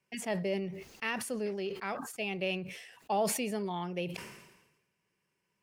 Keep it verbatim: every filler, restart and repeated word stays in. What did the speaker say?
have been absolutely outstanding all season long. They've